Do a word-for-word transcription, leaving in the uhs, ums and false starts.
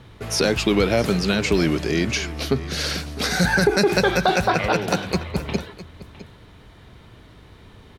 It's actually what happens naturally with age. Oh.